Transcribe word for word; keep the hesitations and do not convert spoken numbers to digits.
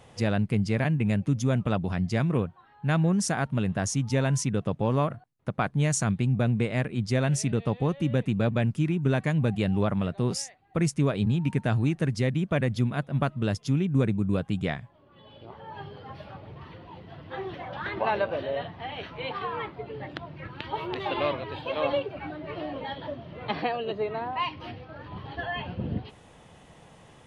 Jalan Kenjeran dengan tujuan Pelabuhan Jamrud. Namun saat melintasi Jalan Sidotopo Lor, tepatnya samping Bank B R I Jalan Sidotopo, tiba-tiba ban kiri belakang bagian luar meletus. Peristiwa ini diketahui terjadi pada Jumat empat belas Juli dua ribu dua puluh tiga.